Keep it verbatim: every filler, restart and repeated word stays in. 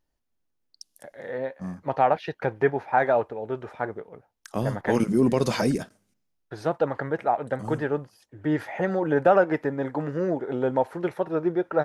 آآ آه. ما تعرفش تكدّبه في حاجة أو تبقى ضده في حاجة بيقولها، لمّا آه، هو اللي كان بيقوله برضه حقيقة. بالضبط، أمّا كان بيطلع قدّام آه. كودي رودز بيفحمه لدرجة إن الجمهور اللي المفروض الفترة دي بيكره